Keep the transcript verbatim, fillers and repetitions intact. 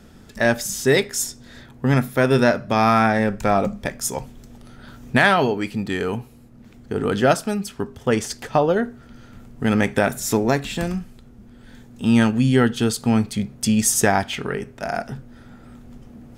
F six. We're going to feather that by about a pixel. Now what we can do, go to adjustments, replace color. We're going to make that selection, and we are just going to desaturate that.